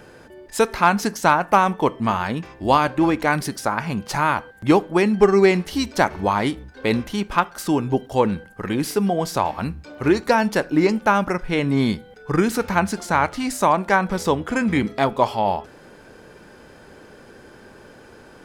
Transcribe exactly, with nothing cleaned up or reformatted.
สถานศึกษาตามกฎหมายว่าด้วยการศึกษาแห่งชาติยกเว้นบริเวณที่จัดไว้เป็นที่พักส่วนบุคคลหรือสโมสรหรือการจัดเลี้ยงตามประเพณีหรือสถานศึกษาที่สอนการผสมเครื่องดื่มแอลกอฮอล์